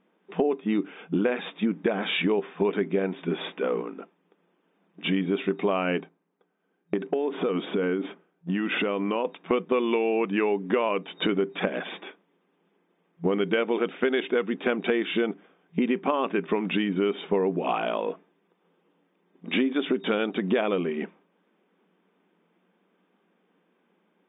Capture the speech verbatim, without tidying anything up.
port you, lest you dash your foot against a stone." Jesus replied, "It also says, 'You shall not put the Lord your God to the test.'" When the devil had finished every temptation, he departed from Jesus for a while. Jesus returned to Galilee.